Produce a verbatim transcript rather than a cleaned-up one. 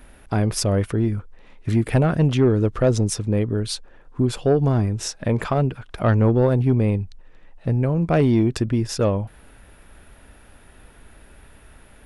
I am sorry for you, if you cannot endure the presence of neighbors whose whole minds and conduct are noble and humane, and known by you to be so.